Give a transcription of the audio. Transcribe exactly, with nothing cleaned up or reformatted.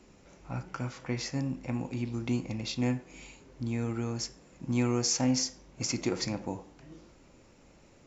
Alkaff Crescent, M O E Building and National Neuroscience Institute of Singapore